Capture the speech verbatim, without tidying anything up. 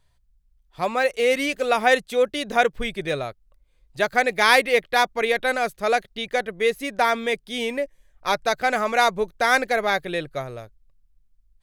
हमर एंड़ीक लहरि चोटी धरि फूकि देलक जखन गाइड एकटा पर्यटन स्थलक टिकट बेसी दाममे कीनि आ तखन हमरा भुगतान करबाक लेल कहलक।